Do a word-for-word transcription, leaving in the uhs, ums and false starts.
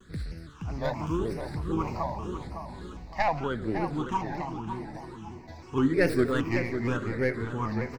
Cowboy boots. Well, you guys look like you have a great performance.